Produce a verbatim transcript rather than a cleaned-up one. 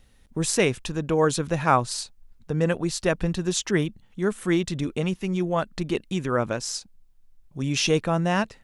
We're safe to the doors of the house. The minute we step into the street, you're free to do anything you want to get either of us. Will you shake on that?